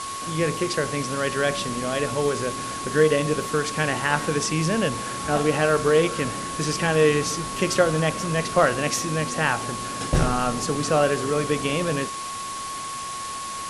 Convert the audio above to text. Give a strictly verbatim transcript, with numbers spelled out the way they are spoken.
You got to kickstart things in the right direction. You know, Idaho was a, a great end to the first kind of half of the season, and now that we had our break, and this is kind of kickstarting the next next part, the next the next half. And um, so we saw that as a really big game, and it.